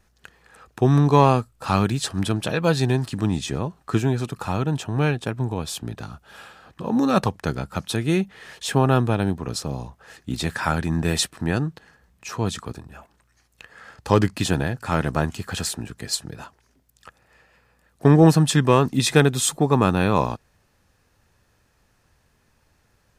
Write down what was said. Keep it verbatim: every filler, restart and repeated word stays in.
봄과 가을이 점점 짧아지는 기분이죠. 그중에서도 가을은 정말 짧은 것 같습니다. 너무나 덥다가 갑자기 시원한 바람이 불어서 이제 가을인데 싶으면 추워지거든요. 더 늦기 전에 가을을 만끽하셨으면 좋겠습니다. 공공삼칠 번 이 시간에도 수고가 많아요.